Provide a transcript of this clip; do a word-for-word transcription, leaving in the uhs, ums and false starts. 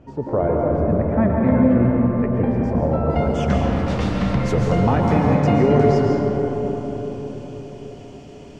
surprises, and the kind of energy that keeps us all a lot stronger. So from my family to yours,